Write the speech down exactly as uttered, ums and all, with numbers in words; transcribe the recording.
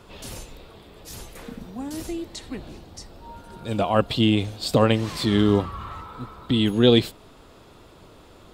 Worthy tribute. And the R P starting to be really